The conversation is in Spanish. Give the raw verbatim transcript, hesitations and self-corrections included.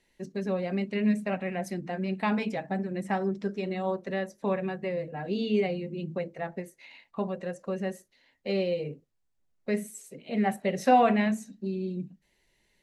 Después, obviamente, nuestra relación también cambia y ya cuando uno es adulto tiene otras formas de ver la vida y, y encuentra, pues, como otras cosas, eh, pues, en las personas y